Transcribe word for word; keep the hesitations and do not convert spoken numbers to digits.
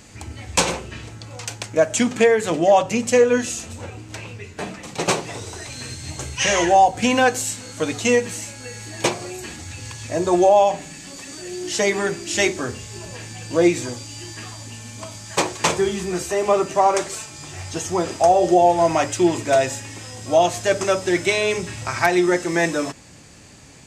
Got two pairs of wall detailers. A pair of wall peanuts for the kids. And the wall shaver, shaper, razor. Still using the same other products. Just went all wall on my tools, guys. Wall stepping up their game. I highly recommend them.